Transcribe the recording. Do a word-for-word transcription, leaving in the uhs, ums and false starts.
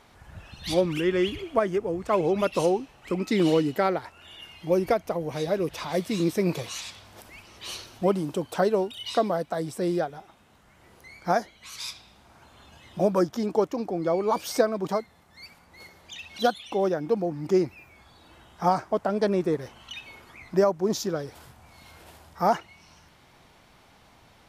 我唔理你威脅澳洲好乜都好，總之我而家嗱，我而家就係喺度踩呢個星期，我連續踩到今日係第四日啦，係我未見過中共有粒聲都冇出，一個人都冇唔見嚇、啊，我等緊你哋嚟，你有本事嚟嚇。啊